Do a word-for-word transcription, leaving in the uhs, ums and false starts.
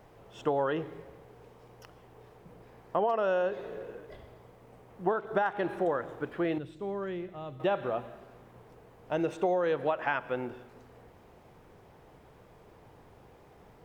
story, I want to work back and forth between the story of Deborah and the story of what happened